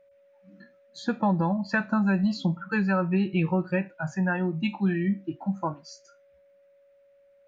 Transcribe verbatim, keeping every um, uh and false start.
Cependant, certains avis sont plus réservés et regrettent un scénario décousu et conformiste.